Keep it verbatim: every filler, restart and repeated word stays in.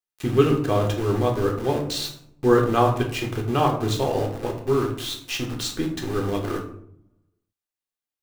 she would have gone to her mother at once, were it not that she could not resolve what words she would speak to her mother.